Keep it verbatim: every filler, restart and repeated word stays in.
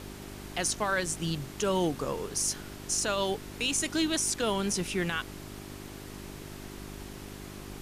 as far as the dough goes. So basically with scones, if you're not